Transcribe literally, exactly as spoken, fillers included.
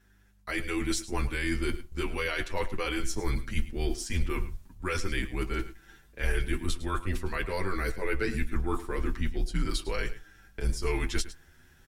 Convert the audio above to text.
I noticed one day that the way I talked about insulin, people seemed to resonate with it, and it was working for my daughter, and I thought, I bet you could work for other people too this way. And so it just,